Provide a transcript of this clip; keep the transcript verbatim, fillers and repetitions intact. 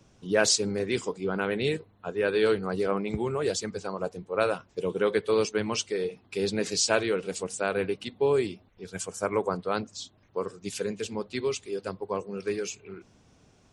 Ya se me dijo que iban a venir, a día de hoy no ha llegado ninguno y así empezamos la temporada. Pero creo que todos vemos que, que es necesario el reforzar el equipo y, y reforzarlo cuanto antes, por diferentes motivos que yo tampoco algunos de ellos